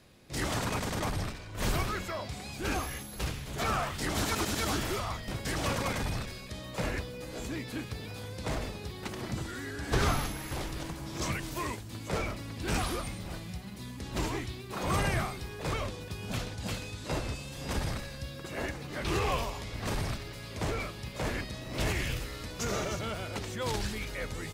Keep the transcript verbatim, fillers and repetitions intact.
Show me everything.